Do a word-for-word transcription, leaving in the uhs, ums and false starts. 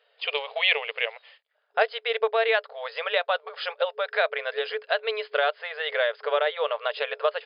Что-то вы хуировали прямо. А теперь по порядку. Земля под бывшим эл пэ ка принадлежит администрации Заиграевского района. В начале двадцать